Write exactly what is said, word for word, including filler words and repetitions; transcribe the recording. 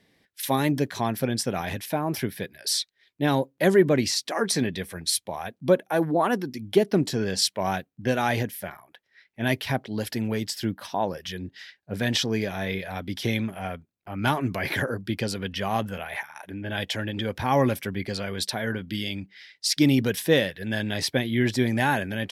find the confidence that I had found through fitness. Now, everybody starts in a different spot, but I wanted to get them to this spot that I had found. And I kept lifting weights through college. And eventually I uh, became a, a mountain biker because of a job that I had. And then I turned into a power lifter because I was tired of being skinny but fit. And then I spent years doing that. And then I